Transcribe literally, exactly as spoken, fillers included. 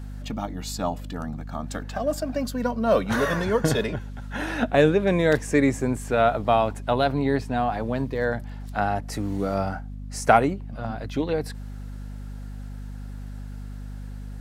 About yourself during the concert. Tell us some things we don't know. You live in New York City. I live in New York City since uh, about eleven years now. I went there uh, to uh, study uh, at Juilliard.